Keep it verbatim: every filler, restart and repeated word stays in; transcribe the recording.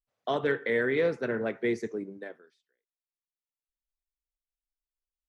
other areas that are like basically never straight.